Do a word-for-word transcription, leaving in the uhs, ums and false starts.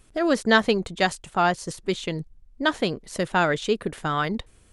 There was nothing to justify suspicion, nothing so far as she could find.